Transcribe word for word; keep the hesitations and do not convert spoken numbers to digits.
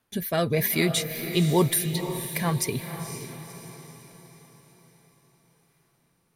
Waterfowl Refuge in Woodford County.